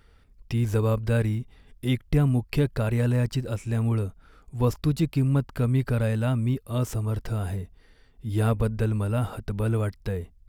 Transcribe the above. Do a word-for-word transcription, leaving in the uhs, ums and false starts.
ती जबाबदारी एकट्या मुख्य कार्यालयाचीच असल्यामुळं वस्तूची किंमत कमी करायला मी असमर्थ आहे, याबद्दल मला हतबल वाटतंय.